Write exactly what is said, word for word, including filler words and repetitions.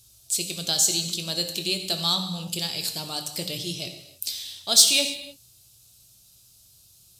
से के मुतासरीन की मदद के लिए तमाम मुमकिन इक़दामात कर रही है। ऑस्ट्रिया